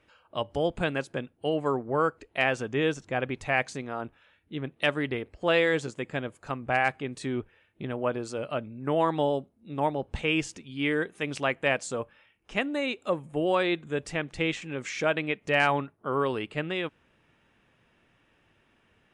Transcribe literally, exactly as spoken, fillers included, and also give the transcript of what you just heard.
A bullpen that's been overworked as it is. It's got to be taxing on even everyday players as they kind of come back into, you know, what is a, a normal, normal paced year, things like that. So can they avoid the temptation of shutting it down early? Can they